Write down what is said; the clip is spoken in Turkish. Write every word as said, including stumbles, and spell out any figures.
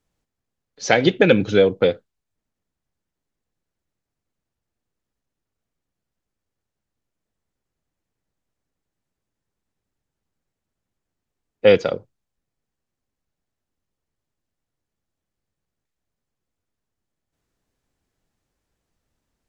Sen gitmedin mi Kuzey Avrupa'ya? Evet abi.